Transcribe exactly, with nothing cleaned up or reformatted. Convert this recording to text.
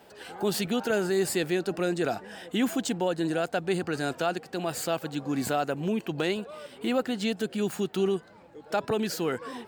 conseguiu trazer esse evento para Andirá. E o futebol de Andirá está bem representado, que tem uma safra de gurizada muito bem, e eu acredito que o futuro está promissor.